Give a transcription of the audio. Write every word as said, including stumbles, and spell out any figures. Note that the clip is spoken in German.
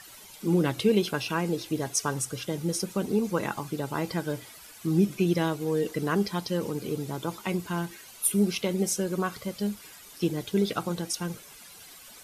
natürlich wahrscheinlich wieder Zwangsgeständnisse von ihm, wo er auch wieder weitere Mitglieder wohl genannt hatte und eben da doch ein paar Zugeständnisse gemacht hätte, die natürlich auch unter Zwang